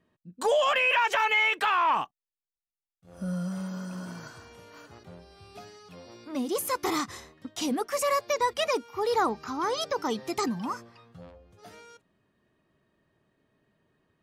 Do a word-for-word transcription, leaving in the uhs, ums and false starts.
ゴリラじゃねえか。メリッサったらケムクジャラってだけでゴリラを可愛いとか言ってたの？